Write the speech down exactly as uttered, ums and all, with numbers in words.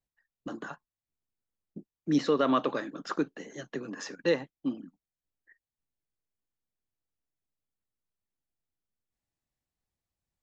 なんだ、味噌玉とか今作ってやっていくんですよね。うん。